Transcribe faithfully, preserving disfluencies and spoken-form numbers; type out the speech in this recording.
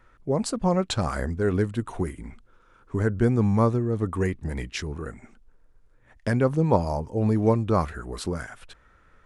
Once upon a time there lived a queen, who had been the mother of a great many children, and of them all only one daughter was left.